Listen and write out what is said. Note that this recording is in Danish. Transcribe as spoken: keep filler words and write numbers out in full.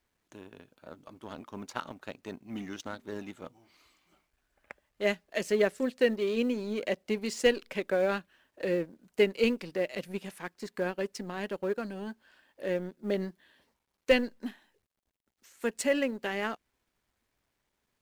Det, om du har en kommentar omkring den miljøsnak, vi havde lige før. Ja, altså jeg er fuldstændig enig i, at det vi selv kan gøre, øh, den enkelte, at vi kan faktisk gøre rigtig meget, der rykker noget. Øh, men den fortælling, der er